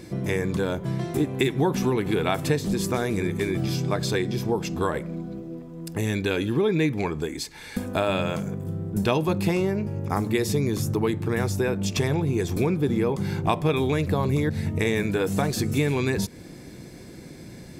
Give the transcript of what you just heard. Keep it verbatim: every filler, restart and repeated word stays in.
And uh, it, it works really good. I've tested this thing, and it, and it just, like I say, it just works great. And uh, you really need one of these. Uh, Dovahcan, I'm guessing is the way you pronounce that channel. He has one video. I'll put a link on here. And uh, thanks again, Lynette.